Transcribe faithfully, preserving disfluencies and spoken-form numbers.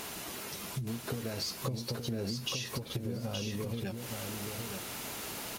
Nicolas Konstantinović contribua à libérer la